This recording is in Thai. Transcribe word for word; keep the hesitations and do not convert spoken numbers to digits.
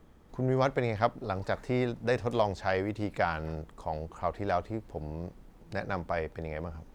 คุณวิวัฒน์เป็นไงครับหลังจากที่ได้ทดลองใช้วิธีการของคราวที่แล้วที่ผมแนะนำไปเป็นยังไงบ้างครับ